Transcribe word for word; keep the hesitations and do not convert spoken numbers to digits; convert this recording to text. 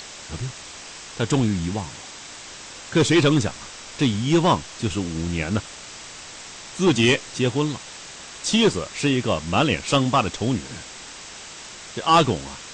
不对，他终于遗忘了。可谁成想啊，这一忘就是五年呢。自己结婚了，妻子是一个满脸伤疤的丑女人。这阿拱啊